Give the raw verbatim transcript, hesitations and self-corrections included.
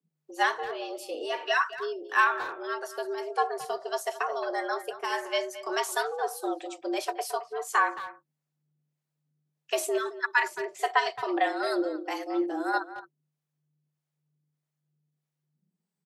Exatamente. E, a, e a, uma das coisas mais importantes foi o que você falou, né? Não ficar, às vezes, começando o assunto. Tipo, deixa a pessoa começar. Porque senão tá parecendo que você tá ali cobrando, perguntando.